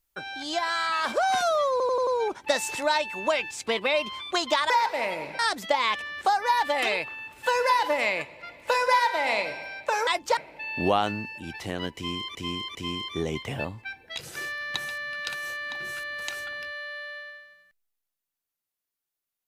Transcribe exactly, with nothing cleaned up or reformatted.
Yahoo! The strike worked, Squidward. We got forever. Bob's back. Forever. Forever. Forever. Forever. One eternity t t later.